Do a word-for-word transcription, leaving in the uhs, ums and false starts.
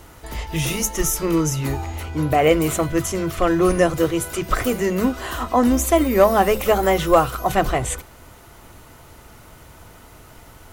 Juste sous nos yeux, une baleine et son petit nous font l'honneur de rester près de nous en nous saluant avec leurs nageoires, enfin presque.